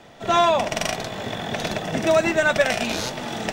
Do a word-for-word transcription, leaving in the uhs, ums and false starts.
Itu wali dan apa lagi?